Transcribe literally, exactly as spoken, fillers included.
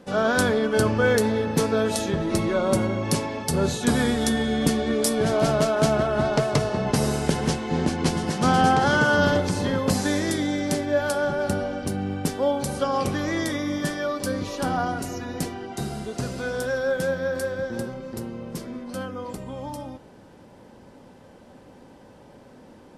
Ai, meu peito das tiria, das tiria. Mas se um dia, um só dia eu deixasse de te ver na loucura.